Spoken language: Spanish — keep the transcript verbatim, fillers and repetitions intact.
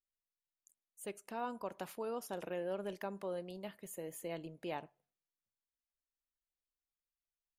Se excavan cortafuegos alrededor del campo de minas que se desea limpiar.